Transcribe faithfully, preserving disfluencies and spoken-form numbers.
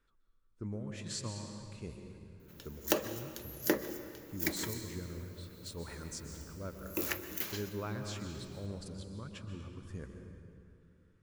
The more she saw the king, the more she liked him. He was so generous, so handsome and clever, that at last she was almost as much in love with him